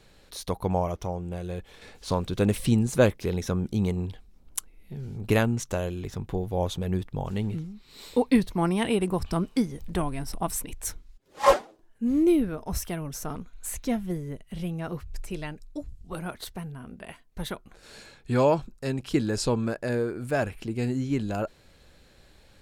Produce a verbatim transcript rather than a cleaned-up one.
Stockholm Marathon eller sånt, utan det finns verkligen liksom ingen gräns där liksom på vad som är en utmaning. Mm. Och utmaningar är det gott om i dagens avsnitt. Nu, Oskar Olsson, ska vi ringa upp till en oerhört spännande person. Ja, en kille som eh, verkligen gillar